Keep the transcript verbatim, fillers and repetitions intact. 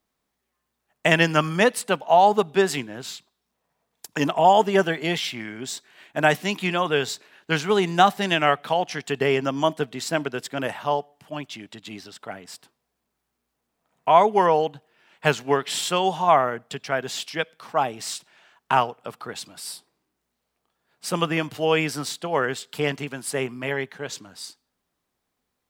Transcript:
And in the midst of all the busyness, in all the other issues, and I think you know this, there's really nothing in our culture today in the month of December that's going to help point you to Jesus Christ. Our world has worked so hard to try to strip Christ out of Christmas. Some of the employees in stores can't even say Merry Christmas